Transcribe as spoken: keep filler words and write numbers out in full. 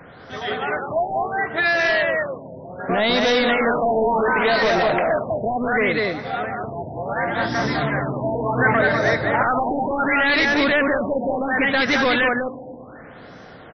नहीं भाई नहीं पूरे बोले